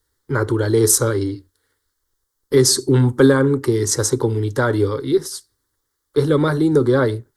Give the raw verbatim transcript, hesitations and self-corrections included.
naturaleza y es un plan que se hace comunitario y es, es lo más lindo que hay.